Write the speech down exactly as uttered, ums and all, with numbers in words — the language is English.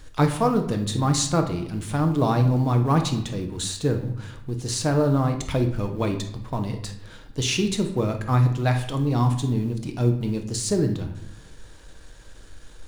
I followed them to my study and found lying on my writing table still, with the selenite paper weight upon it, the sheet of work I had left on the afternoon of the opening of the cylinder.